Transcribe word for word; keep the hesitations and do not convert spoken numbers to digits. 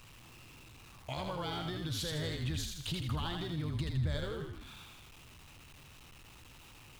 arm around him to say, hey, just keep grinding, you'll get better?